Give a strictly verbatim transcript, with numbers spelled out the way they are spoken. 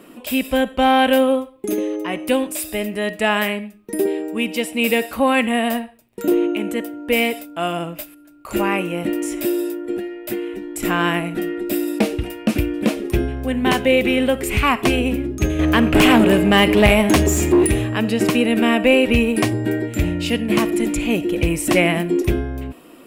Keep a bottle, I don't spend a dime. We just need a corner and a bit of quiet time. When my baby looks happy, I'm proud of my glands. I'm just feeding my baby, shouldn't have to take a stand.